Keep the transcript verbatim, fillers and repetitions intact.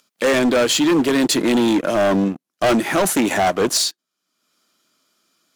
and uh, she didn't get into any um, unhealthy habits.